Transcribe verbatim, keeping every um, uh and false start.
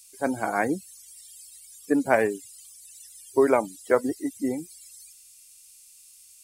Thanh Hải, xin Thầy vui lòng cho biết ý kiến.